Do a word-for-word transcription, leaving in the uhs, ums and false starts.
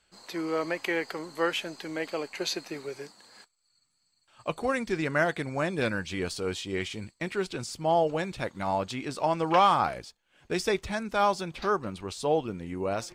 to uh, make a conversion to make electricity with it. According to the American Wind Energy Association, interest in small wind technology is on the rise. They say ten thousand turbines were sold in the U S